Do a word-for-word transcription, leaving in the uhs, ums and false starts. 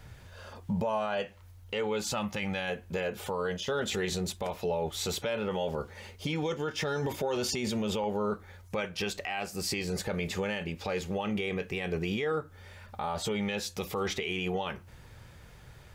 but it was something that, that for insurance reasons, Buffalo suspended him over. He would return before the season was over, but just as the season's coming to an end. He plays one game at the end of the year, uh, so he missed the first eighty-one.